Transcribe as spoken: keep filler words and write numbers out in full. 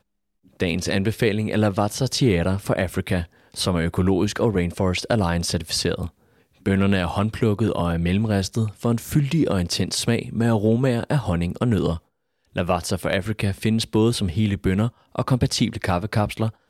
Dagens anbefaling er Lavazza Tierra for Africa, som er økologisk og Rainforest Alliance certificeret. Bønnerne er håndplukket og er mellemristet for en fyldig og intens smag med aromaer af honning og nødder. Lavazza for Africa findes både som hele bønner og kompatible kaffekapsler,